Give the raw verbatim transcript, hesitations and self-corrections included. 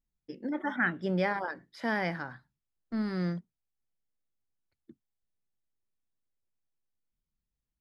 น่าจะหากินยากใช่ค่ะอืม